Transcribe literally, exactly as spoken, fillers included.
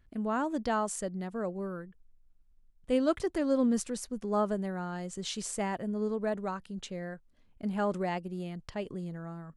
And while the dolls said never a word, they looked at their little mistress with love in their eyes as she sat in the little red rocking chair and held Raggedy Ann tightly in her arm.